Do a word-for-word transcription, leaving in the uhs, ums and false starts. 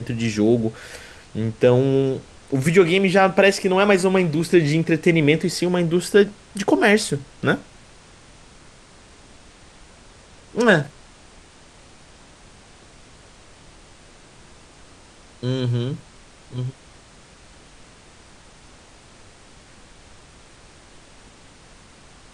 de jogo. Então, o videogame já parece que não é mais uma indústria de entretenimento, e sim uma indústria de comércio, né? É. Uhum. Uhum.